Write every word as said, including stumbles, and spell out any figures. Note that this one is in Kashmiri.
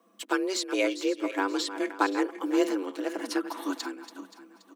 پننِس پی ایچ ڈی پروگرامس پٮ۪ٹھ پننٮ۪ن اُمیدن متعلق رژھا کھوژان